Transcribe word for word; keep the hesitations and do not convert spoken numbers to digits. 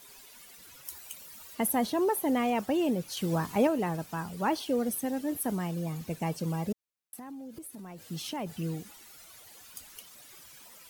Hasashen masana ya bayyana cewa a yau Laraba washewar sararin samaniya da gajimare samu bisa maki sha biyu.